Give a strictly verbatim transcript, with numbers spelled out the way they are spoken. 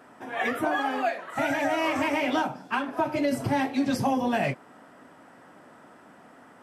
It's alright. Hey, hey, hey, hey, hey, look. I'm fucking this cat. You just hold the leg.